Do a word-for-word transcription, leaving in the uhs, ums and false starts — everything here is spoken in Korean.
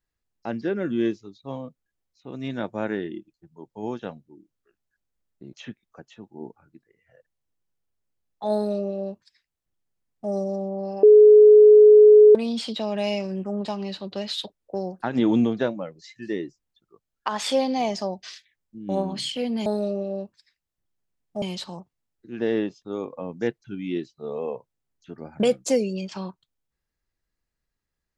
안전을 위해서 손, 손이나 발에 이렇게 뭐 보호장구 이렇게 갖추고 하기도 해. 어, 어, 어린 시절에 운동장에서도 했었고, 아니, 운동장 말고 실내에서 주로. 아, 실내에서, 어, 음, 실내, 어, 에서, 실내에서 어, 매트 위에서 주로 하는. 매트 위에서,